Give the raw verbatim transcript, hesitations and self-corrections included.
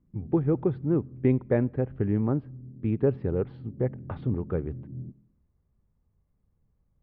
بہٕ ہیوٚکُس نہٕ pink panther فلمہِ منٛز پیٹر سیلرس پٮ۪ٹھ اسُن رُکٲوِتھ۔